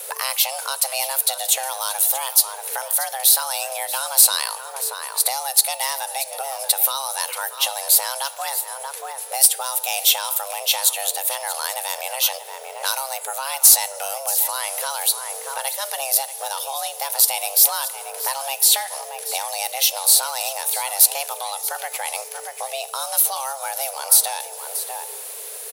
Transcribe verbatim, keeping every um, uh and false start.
Action ought to be enough to deter a lot of threats from further sullying your domicile. Still, it's good to have a big boom to follow that heart-chilling sound up with. This twelve gauge shell from Winchester's Defender line of ammunition not only provides said boom with flying colors, but accompanies it with a wholly devastating slug that'll make certain the only additional sullying a threat is capable of perpetrating will be on the floor where they once stood.